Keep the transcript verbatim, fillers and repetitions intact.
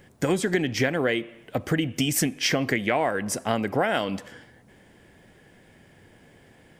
those are going to generate a pretty decent chunk of yards on the ground.